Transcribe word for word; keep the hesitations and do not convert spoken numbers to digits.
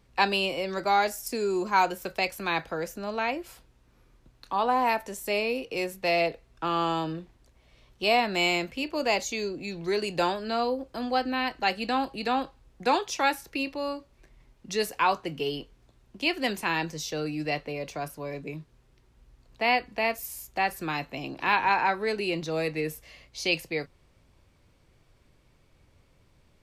I mean, in regards to how this affects my personal life, all I have to say is that, um, yeah, man, people that you, you really don't know and whatnot, like you don't, you don't, don't trust people just out the gate. Give them time to show you that they are trustworthy. That, that's, that's my thing. I, I, I really enjoy this Shakespeare.